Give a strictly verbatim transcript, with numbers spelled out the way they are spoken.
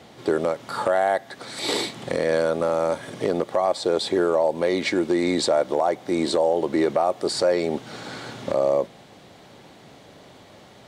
They're not cracked, and uh, in the process here I'll measure these. I'd like these all to be about the same uh,